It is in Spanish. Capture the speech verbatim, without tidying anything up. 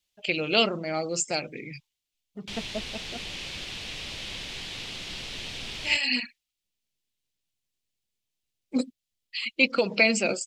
que el olor me va a gustar, diga. Y compensas.